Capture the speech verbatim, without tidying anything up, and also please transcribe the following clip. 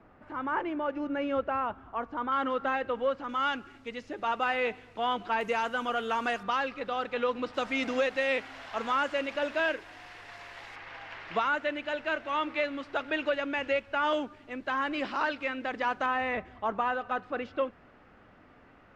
सामान ही मौजूद नहीं होता, और सामान होता है तो वो सामान कि जिससे बाबा-ए कौम कायदे आज़म और अल्लामा इकबाल के दौर के लोग मुस्तफीद हुए थे, और वहां से निकलकर वहां से निकलकर कौम के मुस्तकबिल को जब मैं देखता हूं, इम्तिहानी हाल के अंदर जाता है और बाद औक़ात फरिश्तों